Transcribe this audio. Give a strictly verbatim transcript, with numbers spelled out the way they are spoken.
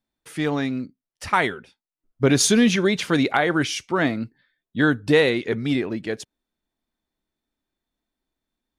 feeling tired. But as soon as you reach for the Irish Spring, your day immediately gets